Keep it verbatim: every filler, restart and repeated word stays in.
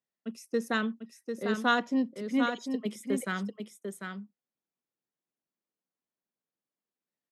istesem, eee, istesem, saatin eee, tipini saatin değiştirmek tipini istesem değiştirmek istesem